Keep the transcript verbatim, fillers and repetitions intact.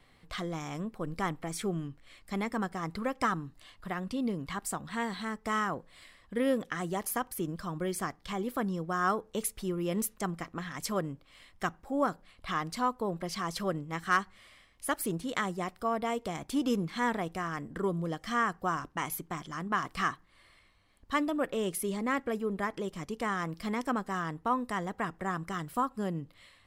แถลงผลการประชุมคณะกรรมการธุรกรรมครั้งที่ หนึ่งทับสองพันห้าร้อยห้าสิบเก้า เรื่องอายัดทรัพย์สินของบริษัท California Wow Experience จำกัดมหาชนกับพวกฐานฉ้อโกงประชาชนนะคะทรัพย์สินที่อายัดก็ได้แก่ที่ดินห้ารายการรวมมูลค่ากว่าแปดสิบแปดล้านบาทค่ะพันตำรวจเอกศรีหนาถประยุรรัตน์เลขาธิการคณะกรรมการป้องกันและปราบปรามการฟอกเงิน